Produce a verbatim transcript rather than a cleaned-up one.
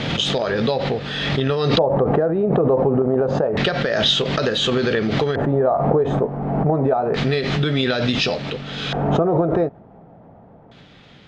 storia, dopo il novantotto che ha vinto, dopo il duemilasei che ha perso, adesso vedremo come finirà questo mondiale nel duemiladiciotto. Sono contento